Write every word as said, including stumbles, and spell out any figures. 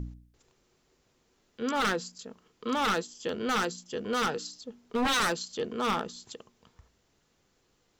Настя, Настя, Настя, Настя, Настя, Настя.